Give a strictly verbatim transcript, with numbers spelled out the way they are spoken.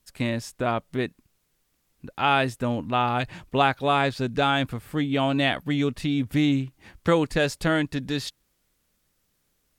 Can't stop it. The eyes don't lie. Black lives are dying for free on that real T V. Protest turned to dis-